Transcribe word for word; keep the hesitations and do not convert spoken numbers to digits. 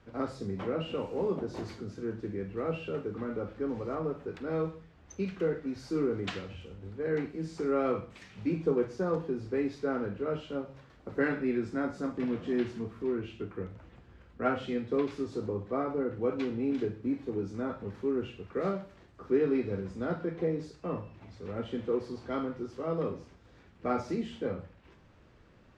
Asimi drasha. All of this is considered to be a drasha. The Gemara Daf Gimel Aleph that no, Ikar Isura Midrasha. The very Isra of Bito itself is based on a drasha. Apparently, it is not something which is Mufurish B'Kra. Rashi and Tosfos are both bothered. What do you mean that Bito is not Mufurish B'Kra? Clearly, that is not the case. Oh, so Rashi and Tosfos comment as follows: Pasishto.